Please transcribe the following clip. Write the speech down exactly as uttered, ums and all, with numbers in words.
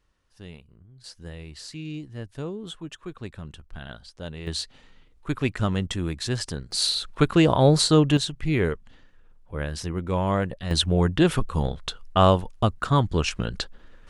things, they see that those which quickly come to pass, that is, quickly come into existence, quickly also disappear, whereas they regard as more difficult of accomplishment